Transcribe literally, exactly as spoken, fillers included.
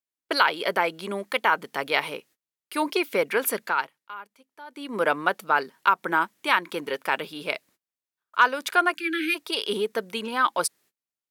ਭਲਾਈ ਅਦਾਇਗੀ ਨੂੰ ਘਟਾ ਦਿੱਤਾ ਗਿਆ ਹੈ ਕਿਉਂਕਿ ਫੈਡਰਲ ਸਰਕਾਰ ਆਰਥਿਕਤਾ ਦੀ ਮੁਰੰਮਤ ਵੱਲ ਆਪਣਾ ਧਿਆਨ ਕੇਂਦਰਿਤ ਕਰ ਰਹੀ ਹੈ। ਆਲੋਚਕਾਂ ਦਾ ਕਹਿਣਾ ਹੈ ਕਿ ਇਹ ਤਬਦੀਲੀਆਂ